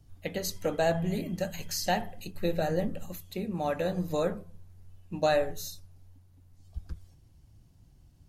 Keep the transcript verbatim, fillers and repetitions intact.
It is probably the exact equivalent of the modern word "buyers".